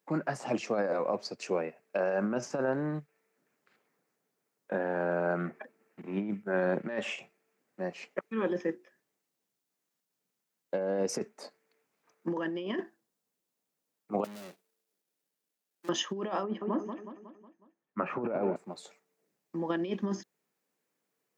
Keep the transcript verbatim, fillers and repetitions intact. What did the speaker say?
يكون اسهل شويه او ابسط شويه. آه مثلا آه نجيب آه ماشي ماشي راجل ولا ست؟ آه ست. مغنية؟ مغنية. مشهورة قوي في مصر؟ مشهورة قوي في مصر. مغنية مصر